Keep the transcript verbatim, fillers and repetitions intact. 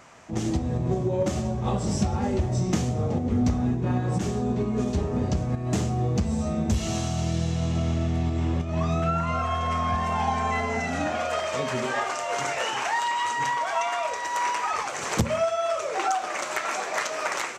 In the war of society, open my eyes to the open and you'll see. Thank you.